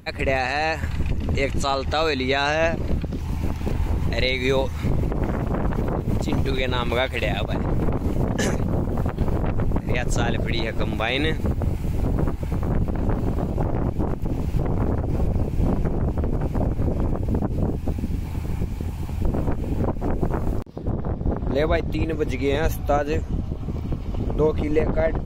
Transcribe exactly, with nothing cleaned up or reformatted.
खड़ा है, एक चालता हुआ लिया है और एक यो चिंटू के नाम का खड़ा है भाई। या चाल पड़ी है कंबाइन। ले भाई तीन बज गए हैं, अस्ताज दो किले काट